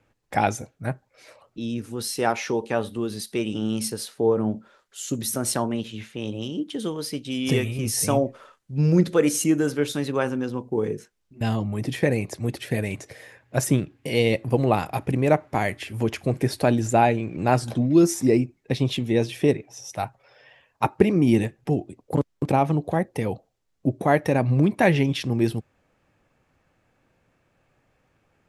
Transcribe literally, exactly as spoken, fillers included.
casa, né? E você achou que as duas experiências foram substancialmente diferentes, ou você diria que Sim, sim. são muito parecidas, versões iguais da mesma coisa? Não, muito diferentes, muito diferentes. Assim, é, vamos lá. A primeira parte, vou te contextualizar em- nas duas e aí a gente vê as diferenças, tá? A primeira, pô, quando eu entrava no quartel, o quarto era muita gente no mesmo